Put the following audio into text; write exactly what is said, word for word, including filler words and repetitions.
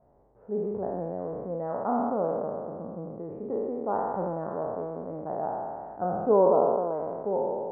please let me know, you know, I'm sure she just like hanging out watching things like that. I'm sure that's what it's for.